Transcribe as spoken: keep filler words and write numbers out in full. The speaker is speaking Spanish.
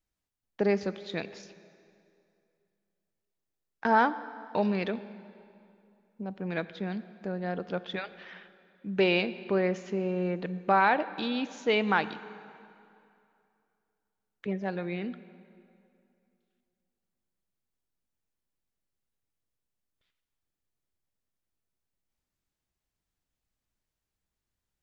Tres opciones. A, Homero, la primera opción. Te voy a dar otra opción. B, puede ser Bart y C, Maggie. Piénsalo bien.